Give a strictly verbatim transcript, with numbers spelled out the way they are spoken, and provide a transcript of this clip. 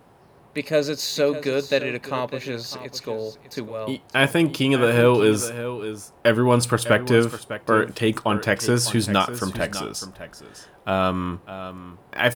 Because it's so because good it's that so it accomplishes, that it accomplishes its goal its too well. I think King of the Hill is, Hill is everyone's perspective, everyone's perspective or take on Texas, take on who's Texas, not from who's Texas. Not from Texas. Um, um, I